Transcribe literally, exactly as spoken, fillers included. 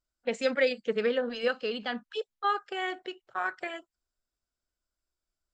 que siempre que te ves los videos que gritan pickpocket, pickpocket.